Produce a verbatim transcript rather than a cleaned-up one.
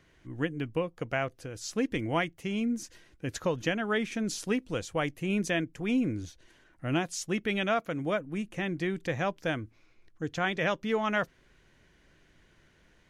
written a book about uh, sleeping white teens. It's called Generation Sleepless. Why Teens and Tweens Are Not Sleeping Enough and What We Can Do to Help Them. We're trying to help you on our